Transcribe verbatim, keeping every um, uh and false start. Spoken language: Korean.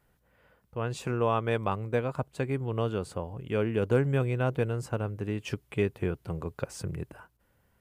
또한 실로암의 망대가 갑자기 무너져서 열여덟 명이나 되는 사람들이 죽게 되었던 것 같습니다.